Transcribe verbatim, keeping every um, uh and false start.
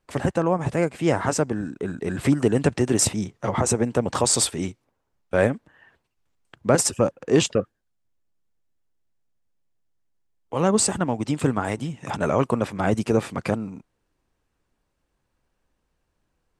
في الحته اللي هو محتاجك فيها، حسب ال- ال- الفيلد اللي انت بتدرس فيه، او حسب انت متخصص في ايه. فاهم؟ بس فقشطه. والله بص، احنا موجودين في المعادي. احنا الاول كنا في المعادي كده في مكان.